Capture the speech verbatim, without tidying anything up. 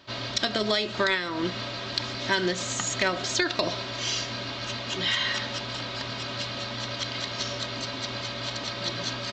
of the light brown on this scalp circle.